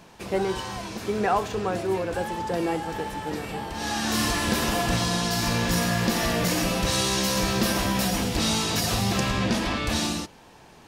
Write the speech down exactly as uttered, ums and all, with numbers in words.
Kenn ich. Ging mir auch schon mal so, oder dass ich sich da hineinversetzen können hatte.